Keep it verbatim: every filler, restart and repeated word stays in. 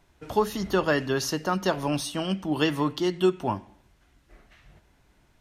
Je profiterai de cette intervention pour évoquer deux points.